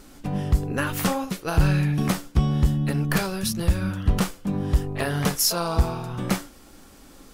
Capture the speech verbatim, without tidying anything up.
Now full of life and colors new, and it's all